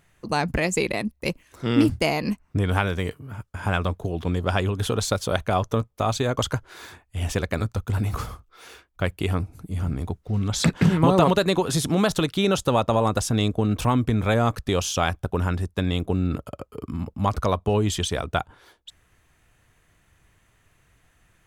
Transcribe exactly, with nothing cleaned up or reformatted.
jotain presidentti. Hmm. Miten? Niin häneltä on kuultu niin vähän julkisuudessa, että se on ehkä auttanut tätä asiaa, koska eihän sielläkään nyt ole kyllä niin kuin kaikki ihan, ihan niin kuin kunnossa. mutta mutta niin kuin, siis mun mielestä oli kiinnostavaa tavallaan tässä niin kuin Trumpin reaktiossa, että kun hän sitten niin kuin matkalla pois jo sieltä